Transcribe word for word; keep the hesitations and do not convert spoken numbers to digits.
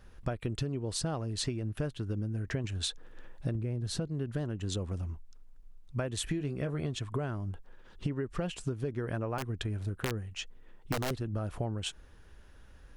By continual sallies he infested them in their trenches, and gained sudden advantages over them. By disputing every inch of ground, he repressed the vigor and alacrity of their courage, united by former